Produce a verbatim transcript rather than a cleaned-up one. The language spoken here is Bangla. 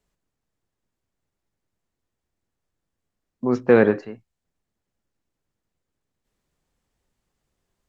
বুঝতে পেরেছি।